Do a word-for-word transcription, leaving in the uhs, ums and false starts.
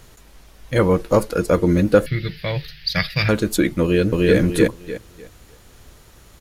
Er wird oft als Argument dafür gebraucht, Sachverhalte zu ignorieren, die er im Zug